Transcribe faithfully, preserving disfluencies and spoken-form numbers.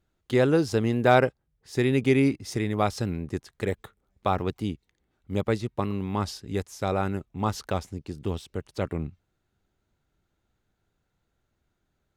کیلہٕ زٔمیٖن دار سِرٛنٛگیری سِرٛی نِواسن دِژ کرٛیٚکھ پاروتی، مےٚ پَزِ پنُن مَس یَتھ سالانہٕ مَس کاسنہٕ کِس دۄہس پٮ۪ٹھ ژٹُن۔